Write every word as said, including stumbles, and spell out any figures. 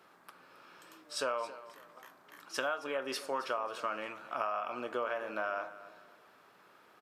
So, so now that we have these four jobs running, uh, I'm going to go ahead and uh,